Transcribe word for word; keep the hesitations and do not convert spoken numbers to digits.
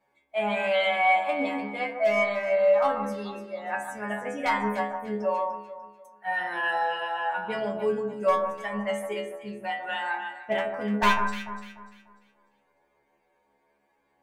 E, e niente, eh, oggi eh, assieme alla Presidenza appunto eh, abbiamo voluto essere qui per, per raccontarci